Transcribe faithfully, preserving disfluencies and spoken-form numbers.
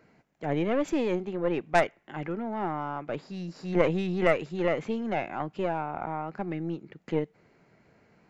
Yeah, they never say anything about it, but I don't know ah. But he he like he he like he like saying like okay ah, uh, come and meet to clear.